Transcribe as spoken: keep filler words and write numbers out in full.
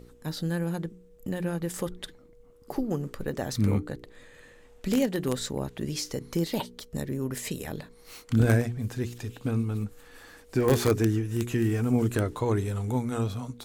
Alltså när du hade, när du hade fått korn på det där språket. Mm. Blev det då så att du visste direkt när du gjorde fel? Nej, inte riktigt. Men, men det var så att det gick ju igenom olika kargenomgångar och sånt.